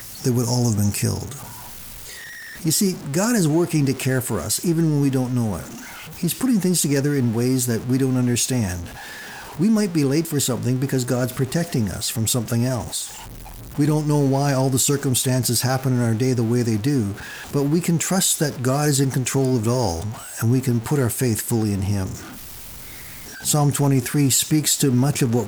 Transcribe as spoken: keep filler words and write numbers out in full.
they would all have been killed. You see, God is working to care for us, even when we don't know it. He's putting things together in ways that we don't understand. We might be late for something because God's protecting us from something else. We don't know why all the circumstances happen in our day the way they do, but we can trust that God is in control of it all, and we can put our faith fully in Him. Psalm twenty-three speaks to much of what